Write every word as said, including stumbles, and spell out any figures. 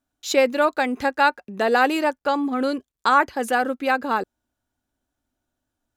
शेद्रो कंठकाक दलाली रक्कम म्हणून आठ हजार रुपया घाल